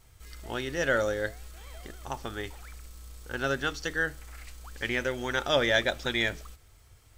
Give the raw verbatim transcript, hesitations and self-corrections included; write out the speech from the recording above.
Well, you did earlier. Get off of me. Another jump sticker? Any other worn out? Oh yeah, I got plenty of